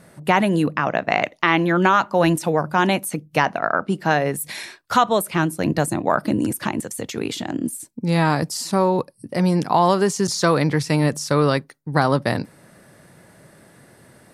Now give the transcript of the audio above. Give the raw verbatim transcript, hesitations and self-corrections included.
getting you out of it. And you're not going to work on it together because couples counseling doesn't work in these kinds of situations. Yeah, it's so, I mean, all of this is so interesting and it's so like relevant.